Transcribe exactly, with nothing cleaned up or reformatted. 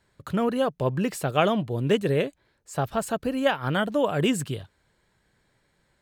ᱞᱚᱠᱷᱱᱳ ᱨᱮᱭᱟᱜ ᱯᱟᱵᱽᱞᱤᱠ ᱥᱟᱜᱟᱲᱚᱢ ᱵᱚᱱᱫᱮᱡ ᱨᱮ ᱥᱟᱯᱷᱟᱼᱥᱟᱹᱯᱷᱤ ᱨᱮᱭᱟᱜ ᱟᱱᱟᱴ ᱫᱚ ᱟᱹᱲᱤᱥ ᱜᱮᱭᱟ ᱾